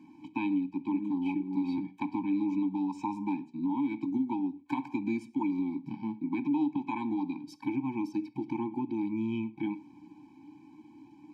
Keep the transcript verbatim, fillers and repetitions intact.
Тайне это только вот, который нужно было создать, но это Google как-то доиспользует. Uh-huh. Это было полтора года. Скажи, пожалуйста, эти полтора года, они прям